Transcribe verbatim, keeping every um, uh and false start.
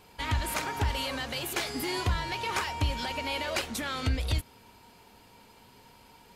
I have a summer party in my basement. Do I make your heart beat like an eight oh eight drum? Is